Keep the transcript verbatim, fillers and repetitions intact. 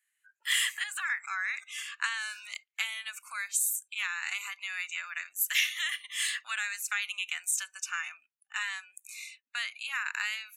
Those aren't art. Um, and of course, yeah, I had no idea what I was what I was fighting against at the time. Um, but yeah, I've